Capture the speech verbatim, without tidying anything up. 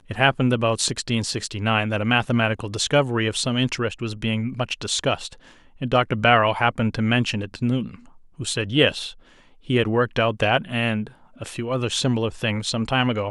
It happened about sixteen sixty-nine that a mathematical discovery of some interest was being much discussed, and Doctor Barrow happened to mention it to Newton, who said yes, he had worked out that and a few other similar things some time ago.